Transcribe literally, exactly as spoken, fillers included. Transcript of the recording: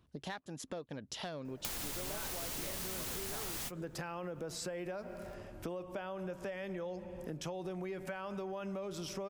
The captain spoke in a tone which from the town of Bethsaida. Philip found Nathanael and told him, "We have found the one Moses wrote